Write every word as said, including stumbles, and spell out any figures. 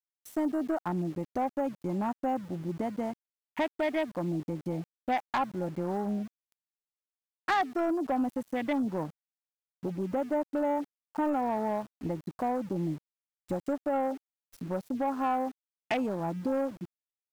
Sẽdodo amegbetɔ ƒe dzenaƒe bubudede hekpe ɖe gɔmedzedze ƒe ablɔɖewo ŋu. Ado nugɔmesese ɖe ŋgɔ. Bubudede kple xɔlɔ̃wɔwɔ le dukɔwo dome, dzɔtsoƒewo, subɔsubɔhawo eye wòado